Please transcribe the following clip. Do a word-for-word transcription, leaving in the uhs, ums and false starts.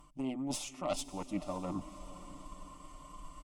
They mistrust what you tell them.